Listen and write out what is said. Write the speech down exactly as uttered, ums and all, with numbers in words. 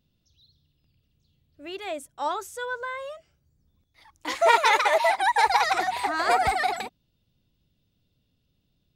Rita is also a lion? Huh?